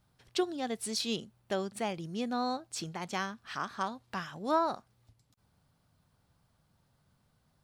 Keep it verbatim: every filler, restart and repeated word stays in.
重要的资讯都在里面哦，请大家好好把握。